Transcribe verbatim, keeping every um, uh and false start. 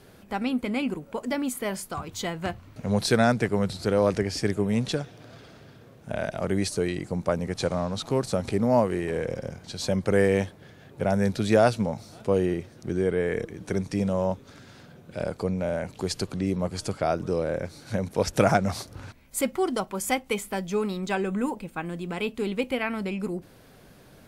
Nel gruppo da mister Stoichev. Emozionante come tutte le volte che si ricomincia, eh, ho rivisto i compagni che c'erano l'anno scorso, anche i nuovi, eh, c'è sempre grande entusiasmo, poi vedere il Trentino eh, con eh, questo clima, questo caldo è, è un po' strano. Seppur dopo sette stagioni in giallo-blu che fanno di Barreto il veterano del gruppo,